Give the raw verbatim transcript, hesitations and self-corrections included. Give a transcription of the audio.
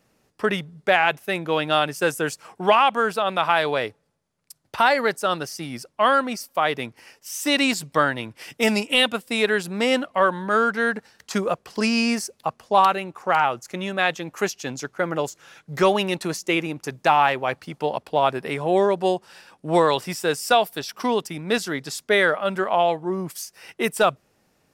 pretty bad thing going on. He says there's robbers on the highway, pirates on the seas, armies fighting, cities burning. In the amphitheaters, men are murdered to please applauding crowds. Can you imagine Christians or criminals going into a stadium to die while people applauded? A horrible world. He says selfish, cruelty, misery, despair under all roofs. It's a